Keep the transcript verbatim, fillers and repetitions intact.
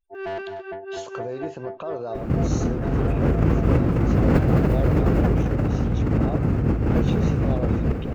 S teqbaylit neqqar daɣen